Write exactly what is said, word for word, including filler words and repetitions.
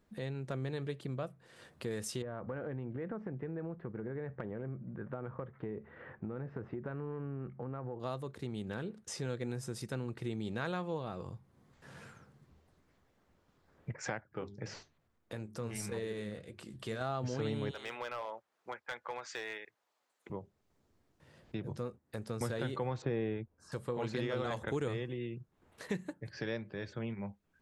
en, también en Breaking Bad, que decía, bueno, en inglés no se entiende mucho, pero creo que en español está mejor, que no necesitan un, un abogado criminal, sino que necesitan un criminal abogado. Exacto, eso mismo. Entonces, que- quedaba Eso mismo. Y también, muy... bueno, muestran cómo se. Tipo, tipo, Enton- Entonces muestran ahí cómo se, se fue cómo se volviendo liga al con lado el oscuro. cartel y. Excelente, eso mismo.